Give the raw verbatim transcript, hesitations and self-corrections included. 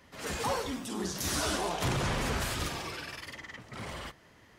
All you do is destroy.